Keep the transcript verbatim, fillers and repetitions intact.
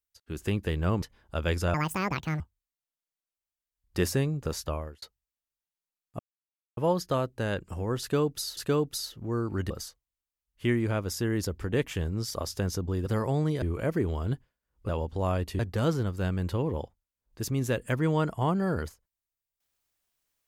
who think they know of exile lifestyle dot com. Dissing the stars. I've always thought that horoscopes scopes were ridiculous. Here you have a series of predictions, ostensibly that are only to everyone, but that will apply to a dozen of them in total. This means that everyone on Earth